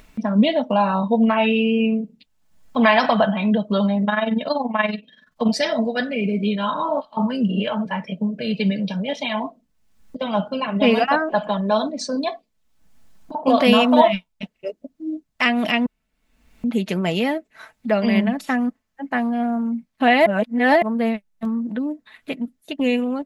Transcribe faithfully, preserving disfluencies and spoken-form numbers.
Chẳng biết được là hôm nay hôm nay nó còn vận hành được rồi ngày mai nhỡ hôm nay ông sếp ông có vấn đề gì đó ông ấy nghỉ ông giải thể công ty thì mình cũng chẳng biết sao á. Nói chung là cứ làm cho Thì mấy tập đó, tập đoàn lớn thì sướng nhất, phúc công lợi ty nó em là tốt. kiểu ăn ăn thị trường Mỹ á, đợt này Ừ. nó tăng nó tăng um, thuế ở thuế công ty em đứng chết, chết nghiêng luôn á.